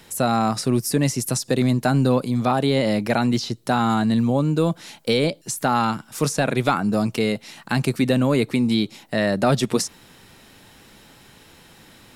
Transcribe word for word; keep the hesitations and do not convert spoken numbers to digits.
Questa soluzione si sta sperimentando in varie eh, grandi città nel mondo e sta forse arrivando anche, anche qui da noi, e quindi eh, da oggi possiamo